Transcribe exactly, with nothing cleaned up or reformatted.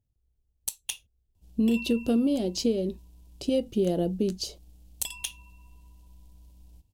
Nucu pa mia acel tye pyera abic.